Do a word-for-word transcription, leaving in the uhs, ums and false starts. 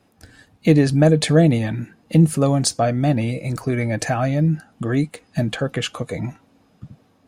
It is Mediterranean, influenced by many including Italian, Greek and Turkish cooking.